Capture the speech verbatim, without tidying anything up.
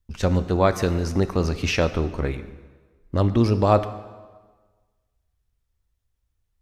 ця мотивація не зникла захищати Україну. Нам дуже багато